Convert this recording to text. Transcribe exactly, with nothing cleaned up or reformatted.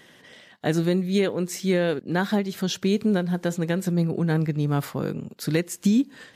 Also wenn wir uns hier nachhaltig verspäten, dann hat das eine ganze Menge unangenehmer Folgen. Zuletzt die,